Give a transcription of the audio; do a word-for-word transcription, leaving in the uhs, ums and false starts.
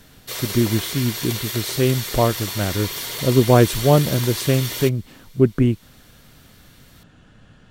could be received into the same part of matter. Otherwise, one and the same thing would be